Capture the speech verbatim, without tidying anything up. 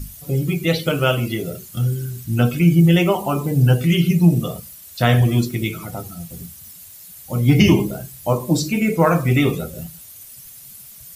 कहीं भी टेस्ट करवा लीजिएगा, नकली ही मिलेगा और मैं नकली ही दूंगा, चाहे मुझे उसके लिए घाटा खाना पड़े। और यही होता है, और उसके लिए प्रोडक्ट डिले हो जाता है।